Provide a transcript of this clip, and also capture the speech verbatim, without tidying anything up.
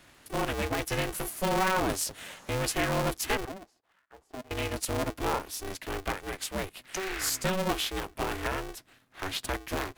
Morning, we waited in for four hours. He was here all of ten minutes. He needed to order parts and he's coming back next week. Still washing up by hand. Hashtag drab.